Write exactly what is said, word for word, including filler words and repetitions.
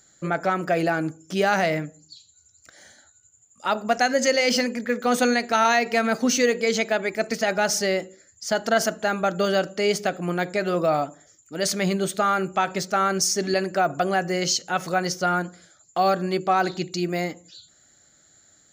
मकाम का ऐलान किया है। आपको बताते चले एशियन क्रिकेट काउंसिल ने कहा है कि हमें खुशी हो कि एशिया कप इकतीस अगस्त से सत्रह सितंबर दो हज़ार तेईस तक मुनक्किद होगा और इसमें हिंदुस्तान, पाकिस्तान, श्रीलंका, बांग्लादेश, अफ़गानिस्तान और नेपाल की टीमें